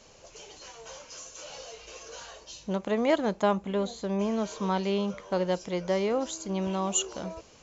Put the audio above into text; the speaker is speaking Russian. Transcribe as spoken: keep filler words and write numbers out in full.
ну примерно там плюсом минусом маленько когда предаешься немножко